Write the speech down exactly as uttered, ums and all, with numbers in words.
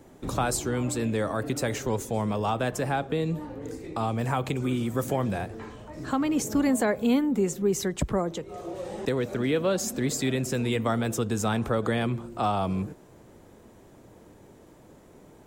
Classrooms in their architectural form allow that to happen, um, and how can we reform that? How many students are in this research project? There were three of us, three students in the environmental design program. Um,